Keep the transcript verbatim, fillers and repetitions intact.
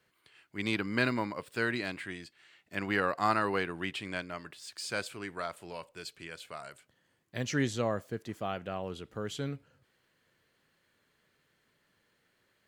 We need a minimum of thirty entries, and we are on our way to reaching that number to successfully raffle off this P S five. Entries are fifty-five dollars a person.